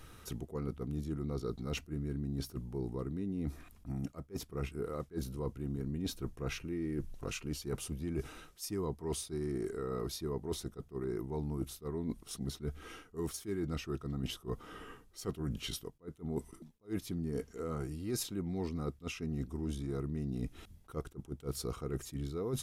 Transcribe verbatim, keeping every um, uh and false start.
Буквально там неделю назад наш премьер-министр был в Армении. Опять, опять два премьер-министра прошли, прошлись и обсудили все вопросы, все вопросы, которые волнуют сторон, в смысле, в сфере нашего экономического сотрудничества. Поэтому, поверьте мне, если можно отношения Грузии и Армении как-то пытаться охарактеризовать,